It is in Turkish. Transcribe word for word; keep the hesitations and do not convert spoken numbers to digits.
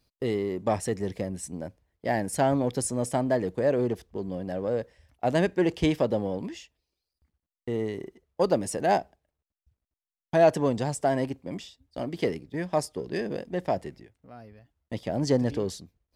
e, bahsedilir kendisinden. Yani sahanın ortasına sandalye koyar, öyle futbolunu oynar. Adam hep böyle keyif adamı olmuş. E, o da mesela hayatı boyunca hastaneye gitmemiş. Sonra bir kere gidiyor, hasta oluyor ve vefat ediyor. Vay be. Mekanı cennet olsun.